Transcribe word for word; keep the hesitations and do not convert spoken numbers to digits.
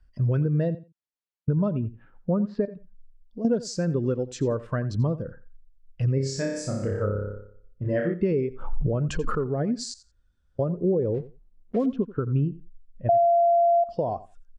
And when the men the money, one said, "Let us send a little to our friend's mother." And they sent some to her. And every day one took her rice, one oil, one took her meat, and a cloth